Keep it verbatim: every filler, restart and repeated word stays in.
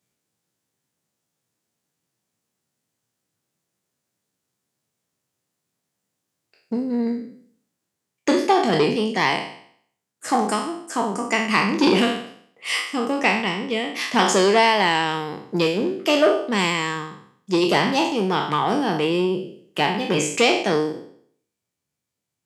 Ừm. Tính tới thời điểm hiện tại không có không có căng thẳng gì hết, không có căng thẳng gì hết. Thật sự ra là những cái lúc mà chị cảm giác như mệt mỏi và bị cảm giác bị stress từ